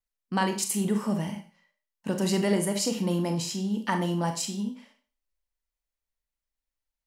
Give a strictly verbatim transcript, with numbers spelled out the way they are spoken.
maličcí duchové, protože byli ze všech nejmenší a nejmladší,